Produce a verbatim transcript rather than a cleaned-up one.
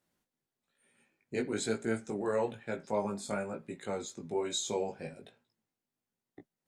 It was as if the world had fallen silent because the boy's soul had.